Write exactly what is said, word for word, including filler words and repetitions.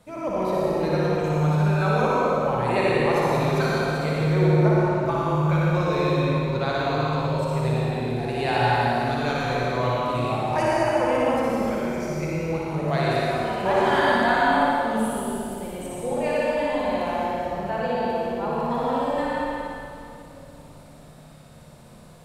Io dopo se ho completato la formazione del lavoro, a medida que vas utilizando, si es que te gusta, vas buscando de encontrar datos que te complementaría de manera retroactiva. Hay otros problemas en nuestro país.